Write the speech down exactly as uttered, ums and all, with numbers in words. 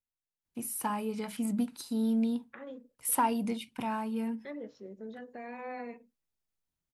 Fiz saia, já fiz biquíni, Ai, saída de praia. ai, minha filha, então já tá